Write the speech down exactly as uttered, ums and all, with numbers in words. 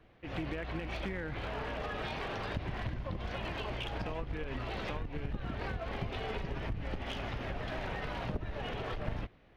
Be back next year. It's all good. It's all good.